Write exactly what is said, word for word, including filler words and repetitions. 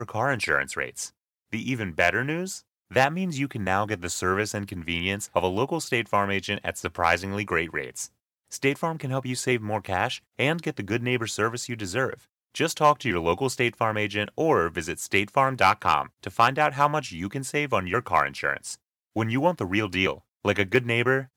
for car insurance rates. The even better news? That means you can now get the service and convenience of a local State Farm agent at surprisingly great rates. State Farm can help you save more cash and get the good neighbor service you deserve. Just talk to your local State Farm agent or visit state farm dot com to find out how much you can save on your car insurance. When you want the real deal, like a good neighbor,